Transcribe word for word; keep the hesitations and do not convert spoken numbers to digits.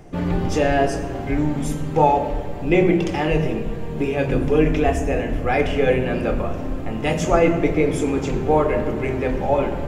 Jazz, blues, pop, name it anything. We have the world-class talent right here in Ahmedabad, and that's why it became so much important to bring them all